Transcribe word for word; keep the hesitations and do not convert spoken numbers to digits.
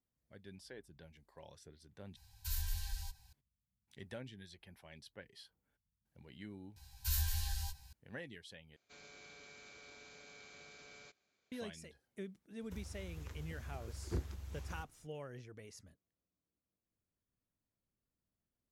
I didn't say it's a dungeon crawl. I said it's a dungeon. A dungeon is a confined space. And what you and Randy are saying is... Like say, it, would, it would be saying in your house, the top floor is your basement.